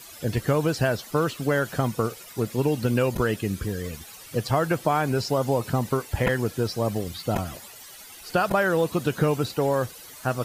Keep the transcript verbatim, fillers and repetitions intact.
And Tecovas has first wear comfort with little to no break-in period. It's hard to find this level of comfort paired with this level of style. Stop by your local Tecovas store, have a